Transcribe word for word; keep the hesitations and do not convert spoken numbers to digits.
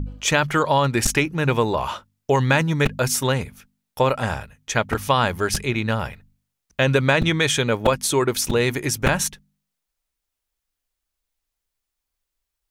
Chapter on the Statement of Allah, or Manumit a Slave. Quran, chapter five, verse eighty-nine. And the manumission of what sort of slave is best?